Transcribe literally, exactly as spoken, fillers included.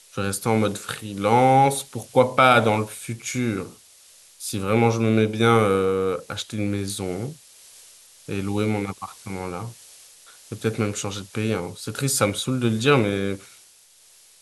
Je vais rester en mode freelance. Pourquoi pas dans le futur, si vraiment je me mets bien, euh, acheter une maison et louer mon appartement là. Et peut-être même changer de pays, hein. C'est triste, ça me saoule de le dire, mais